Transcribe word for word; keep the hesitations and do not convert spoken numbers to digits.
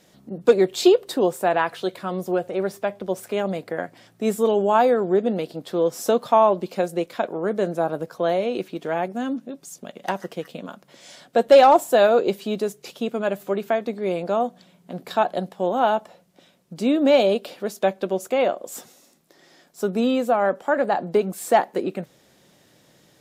But your cheap tool set actually comes with a respectable scale maker. These little wire ribbon making tools, so called because they cut ribbons out of the clay if you drag them. Oops, my applique came up. But they also, if you just keep them at a forty-five degree angle and cut and pull up, do make respectable scales. So these are part of that big set that you can